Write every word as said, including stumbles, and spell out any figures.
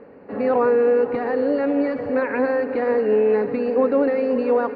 كأن لم يسمعها كأن في أذنيه